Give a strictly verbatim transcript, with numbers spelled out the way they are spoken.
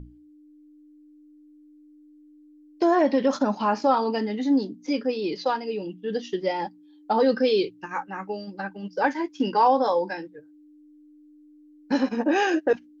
对对，就很划算，我感觉就是你既可以算那个永居的时间，然后又可以拿拿工拿工资，而且还挺高的，我感觉。